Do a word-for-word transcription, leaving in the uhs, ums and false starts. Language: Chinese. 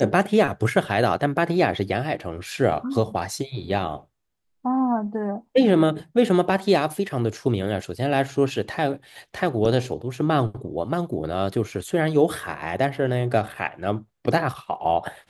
呃，芭提雅不是海岛，但芭提雅是沿海城市，和华欣一样。啊，对，为什么？为什么芭提雅非常的出名呢？首先来说是泰泰国的首都是曼谷，曼谷呢就是虽然有海，但是那个海呢不太好，